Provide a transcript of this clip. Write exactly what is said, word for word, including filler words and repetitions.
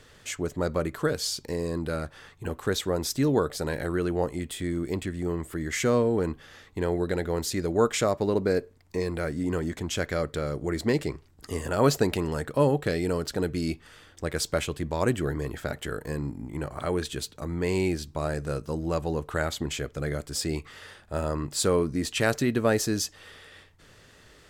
with my buddy Chris, and uh, you know, Chris runs Steelworks, and I, I really want you to interview him for your show, and you know, we're going to go and see the workshop a little bit, and uh, you know, you can check out uh, what he's making. And I was thinking like, oh, okay, you know, it's going to be like a specialty body jewelry manufacturer, and you know, I was just amazed by the the level of craftsmanship that I got to see. Um, so these chastity devices,